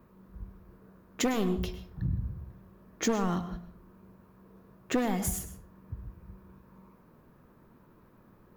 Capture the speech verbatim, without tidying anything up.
drink, drop, dress.